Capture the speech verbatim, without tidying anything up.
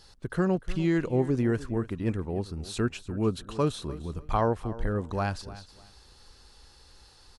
The colonel peered over the earthwork at intervals and searched the woods closely with a powerful pair of glasses.